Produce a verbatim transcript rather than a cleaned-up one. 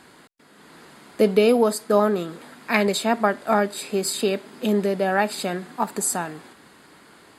The day was dawning, and the shepherd urged his sheep in the direction of the sun.